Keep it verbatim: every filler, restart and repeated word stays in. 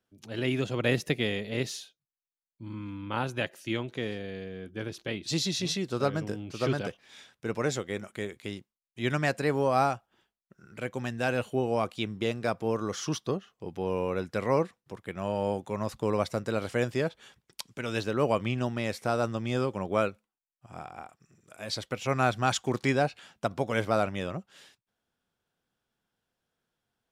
he leído sobre este que es más de acción que Dead Space. Sí, sí, sí, sí, totalmente, totalmente. Shooter. Pero por eso, que, no, que, que yo no me atrevo a recomendar el juego a quien venga por los sustos o por el terror, porque no conozco lo bastante las referencias, pero desde luego a mí no me está dando miedo, con lo cual a, a esas personas más curtidas tampoco les va a dar miedo, ¿no?